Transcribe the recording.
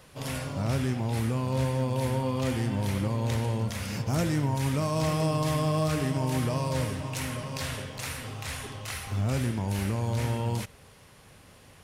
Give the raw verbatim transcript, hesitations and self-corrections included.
علی مولا علی مولا علی مولا علی مولا علی مولا